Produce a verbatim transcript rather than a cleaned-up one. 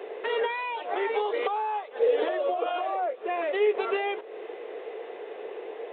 People fight! People fight! These are them!